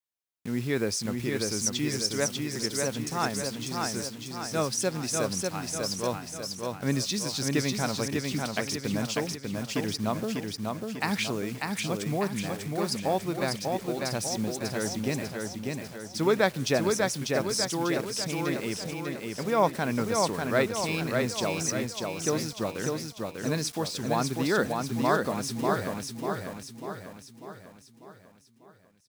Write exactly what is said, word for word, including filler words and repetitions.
And we hear this, you know, Peter says, Jesus, do we have to forgive seven times? No, seventy-seven times. Well, I mean, is Jesus just giving kind of like a cute exponential Peter's number? Peter's number? Actually, actually, much more than that. It goes all the way back to the Old Testament at the very beginning. So way back in Genesis, we have the story of Cain and Abel. And we all kind of know the story, right? Cain is jealousy, kills his brother, and then is forced to wander the earth, mark on his forehead.